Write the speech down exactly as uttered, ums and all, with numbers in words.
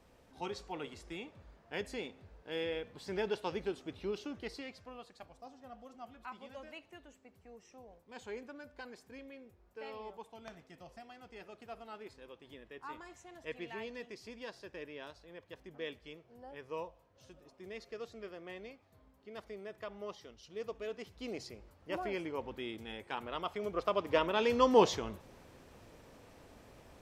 χωρίς υπολογιστή, έτσι, ε, συνδέοντας το δίκτυο του σπιτιού σου και εσύ έχεις πρόσβαση εξ αποστάσεως για να μπορείς να βλέπεις τι γίνεται. Από το δίκτυο του σπιτιού σου. Μέσω ίντερνετ κάνει streaming, όπως το λένε. Και το θέμα είναι ότι εδώ, κοίτα εδώ να δεις εδώ τι γίνεται, έτσι. Άμα έχεις ένα σκυλάκι. Επειδή είναι της ίδιας εταιρείας, είναι και αυτή Belkin, ναι. Εδώ, την έχεις και εδώ συνδεδεμένη. Και είναι αυτή η Netcam Motion. Σου λέει εδώ πέρα ότι έχει κίνηση. Για φύγε λίγο από την ε, κάμερα. Άμα φύγουμε μπροστά από την κάμερα, λέει no motion.